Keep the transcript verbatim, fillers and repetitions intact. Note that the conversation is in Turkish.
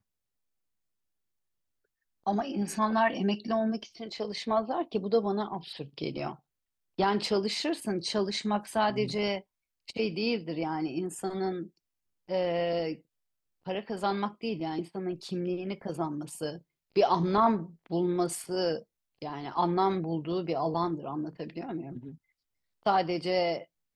Ama insanlar emekli olmak için çalışmazlar ki, bu da bana absürt geliyor. Yani çalışırsın, çalışmak Hı. sadece şey değildir yani insanın e, para kazanmak değil, yani insanın kimliğini kazanması, bir anlam bulması, yani anlam bulduğu bir alandır, anlatabiliyor Hı muyum? hı. Sadece